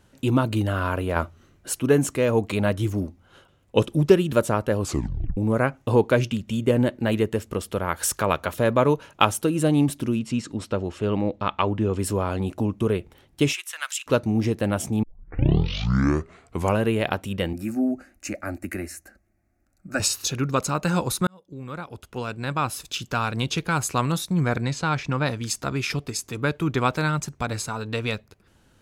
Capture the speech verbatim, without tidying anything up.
Imaginária, studentského kina divů. Od úterý dvacátého sedmého února ho každý týden najdete v prostorách Skala Café Baru a stojí za ním studující z Ústavu filmu a audiovizuální kultury. Těšit se například můžete na snímky Valerie a týden divů či Antikrist. Ve středu dvacátého osmého února odpoledne vás v čítárně čeká slavnostní vernisáž nové výstavy Šoty z Tibetu devatenáct set padesát devět.